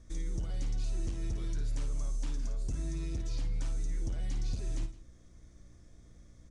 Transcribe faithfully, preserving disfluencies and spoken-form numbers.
You ain't shit. Put this nut in my bitch, my bitch. You know you ain't shit.